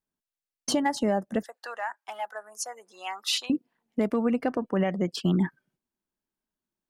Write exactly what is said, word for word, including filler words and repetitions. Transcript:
Es una ciudad-prefectura en la provincia de Jiangxi, República Popular de China.